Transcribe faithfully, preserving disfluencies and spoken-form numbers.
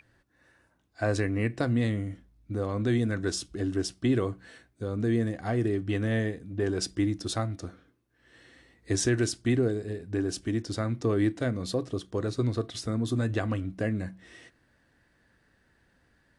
A discernir también de dónde viene el, res- el respiro, de dónde viene aire, viene del Espíritu Santo. Ese respiro de, del Espíritu Santo habita en nosotros, por eso nosotros tenemos una llama interna.